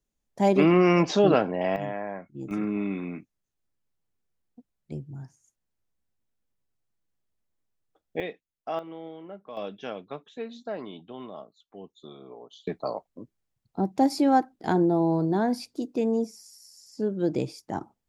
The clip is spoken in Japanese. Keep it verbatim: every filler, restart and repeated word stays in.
体力うん、そうだね。うん。あります。え、あの、なんか、じゃあ、学生時代にどんなスポーツをしてたの？私は、あの、軟式テニス部でした。